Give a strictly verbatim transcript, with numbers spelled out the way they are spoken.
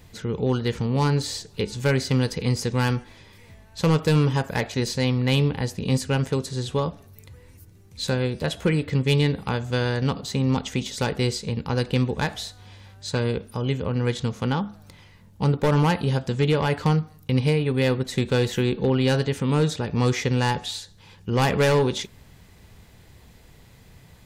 through all the different ones. It's very similar to Instagram. Some of them have actually the same name as the Instagram filters as well. So that's pretty convenient. I've uh, not seen much features like this in other gimbal apps, so I'll leave it on original for now. On the bottom right, you have the video icon. In here, you'll be able to go through all the other different modes like motion lapse, light rail, which